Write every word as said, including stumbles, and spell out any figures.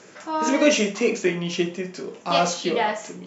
it's because she takes the initiative to ask you out to meet